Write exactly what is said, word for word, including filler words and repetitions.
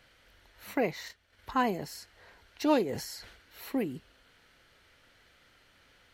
fresh, pious, joyous, free.